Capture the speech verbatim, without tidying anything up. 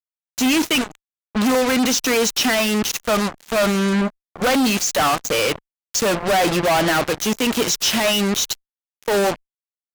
do you think your industry has changed from from when you started to where you are now, but do you think it's changed for